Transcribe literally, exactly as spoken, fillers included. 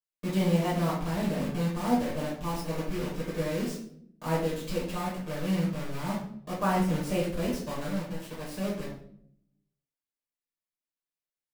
Virginia had not planned anything farther than a possible appeal to the Greys, either to take charge of Berlin for a while, or find some safe place for her until she was sober.